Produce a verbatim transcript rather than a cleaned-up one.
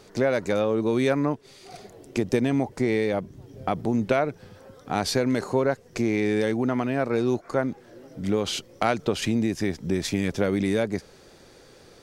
clara que ha dado el gobierno, que tenemos que apuntar a hacer mejoras que de alguna manera reduzcan los altos índices de siniestrabilidad que